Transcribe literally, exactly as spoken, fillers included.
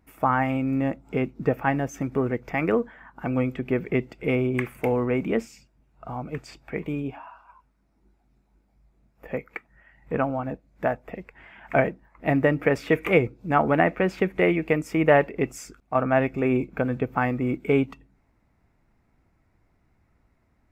define it, define a simple rectangle. I'm going to give it a four radius. Um, it's pretty thick. You don't want it that thick. All right, and then press Shift A. Now, when I press Shift A, you can see that it's automatically going to define the eight